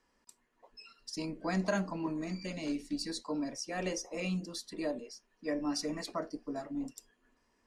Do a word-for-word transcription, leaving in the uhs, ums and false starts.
Se encuentran comúnmente en edificios comerciales e industriales, y almacenes particularmente.